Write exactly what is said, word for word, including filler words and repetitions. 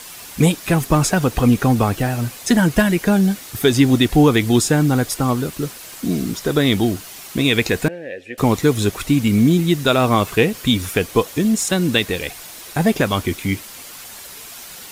Mais quand vous pensez à votre premier compte bancaire, tu sais, dans le temps à l'école, là, vous faisiez vos dépôts avec vos scènes dans la petite enveloppe. Là. Hum, c'était bien beau. Mais avec le temps, ce compte-là vous a coûté des milliers de dollars en frais, puis vous ne faites pas une scène d'intérêt. Avec la banque Q,